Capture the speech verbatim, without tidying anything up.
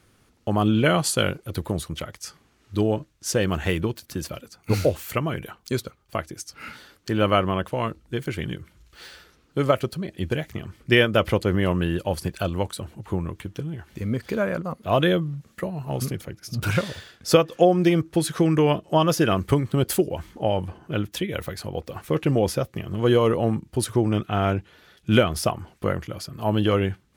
om man löser ett optionskontrakt, då säger man hej då till tidsvärdet. Då mm. offrar man ju det. Just det. Faktiskt. Det lilla värde man har kvar, det försvinner ju. Det är värt att ta med i beräkningen. Det där pratar vi mer om i avsnitt elva också. Optioner och utdelningar. Det är mycket där i elva. Ja, det är bra avsnitt mm. faktiskt. Bra. Så att om din position då, å andra sidan, punkt nummer två av, eller tre är faktiskt av åtta. Först är målsättningen. Och vad gör du om positionen är lönsam på väg till lösen? Ja, men gör det